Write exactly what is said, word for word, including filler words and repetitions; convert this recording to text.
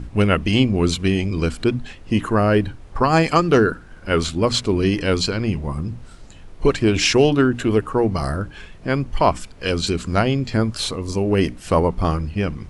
When a beam was being lifted, he cried, "Pry under!" as lustily as anyone, put his shoulder to the crowbar, and puffed as if nine-tenths of the weight fell upon him.